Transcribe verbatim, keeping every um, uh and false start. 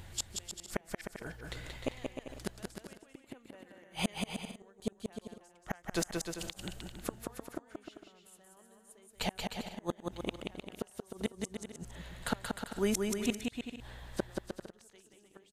Practice